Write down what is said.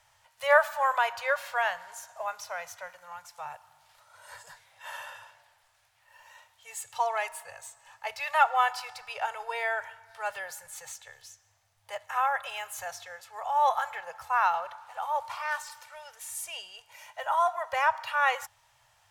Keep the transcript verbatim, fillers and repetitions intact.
Therefore, my dear friends, oh, I'm sorry, I started in the wrong spot. He's, Paul writes this, I do not want you to be unaware, brothers and sisters, that our ancestors were all under the cloud and all passed through the sea and all were baptized